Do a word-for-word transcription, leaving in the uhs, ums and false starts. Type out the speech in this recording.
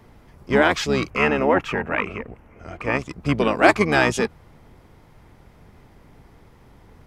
You're actually in an orchard right here, okay? People don't recognize it.